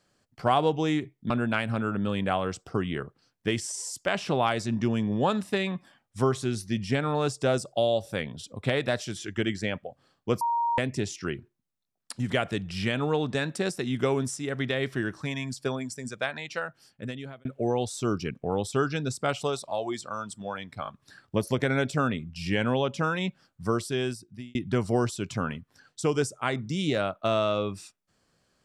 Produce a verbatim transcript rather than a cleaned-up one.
probably under nine hundred, a million dollars per year. They specialize in doing one thing versus the generalist does all things. Okay, that's just a good example. Let's dentistry. You've got the general dentist that you go and see every day for your cleanings, fillings, things of that nature. And then you have an oral surgeon. Oral surgeon, the specialist, always earns more income. Let's look at an attorney. General attorney versus the divorce attorney. So this idea of